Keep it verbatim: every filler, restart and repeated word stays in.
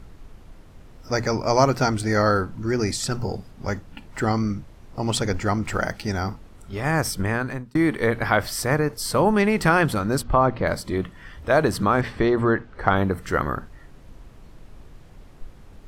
like a, a lot of times they are really simple, like drum, almost like a drum track, you know? Yes, man. And dude, it, I've said it so many times on this podcast, dude. That is my favorite kind of drummer.